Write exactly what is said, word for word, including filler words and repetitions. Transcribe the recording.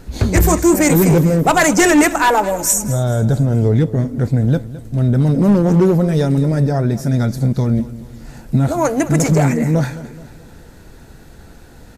il faut tout vérifier ba pare jël lépp à l'avance. waaw def nañ loolu yëpp def nañ lépp man de man non non wax dëgg fa neex yàlla man damaa jaaxal léegi Sénégal si fi mu toll nii. ndax ñëpp ci jaaxle ndax